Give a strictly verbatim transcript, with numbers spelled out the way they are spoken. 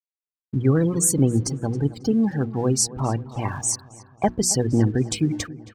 You're listening to the Lifting Her Voice podcast, episode number two twenty.